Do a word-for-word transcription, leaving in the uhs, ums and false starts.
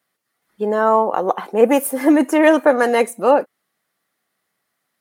You know, a lo maybe it's material for my next book.